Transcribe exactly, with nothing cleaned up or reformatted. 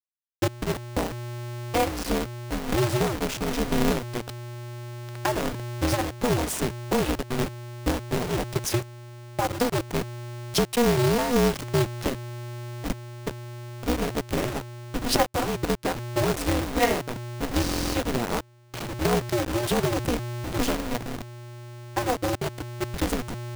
Merci. Besoin de changer de musique. Alors, nous allons commencer aujourd'hui. Maintenant, tout de suite, par Dorothée. J'ai une magnifique. Il me plaît. J'attends le quatorzième vers. Celui-là. Donc, bonjour Dorothée. Bonjour. Alors, présente.